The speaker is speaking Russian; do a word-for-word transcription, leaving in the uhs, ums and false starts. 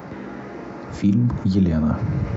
фильм елена